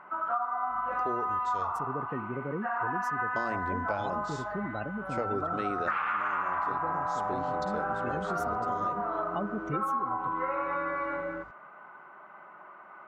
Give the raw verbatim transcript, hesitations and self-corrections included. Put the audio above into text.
important to find in balance. The trouble with me that I might not even speak in terms most of the time.